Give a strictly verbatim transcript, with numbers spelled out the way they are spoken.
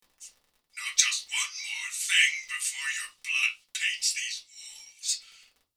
Now just one more thing before your blood paints these walls.